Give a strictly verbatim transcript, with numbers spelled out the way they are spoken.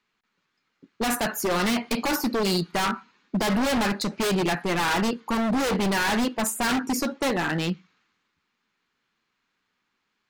La stazione è costituita da due marciapiedi laterali con due binari passanti sotterranei.